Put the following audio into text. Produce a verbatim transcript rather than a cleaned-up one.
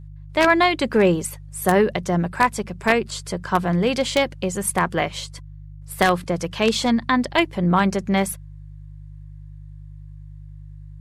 There are no degrees, so a democratic approach to Coven leadership is established. Self-dedication and open-mindedness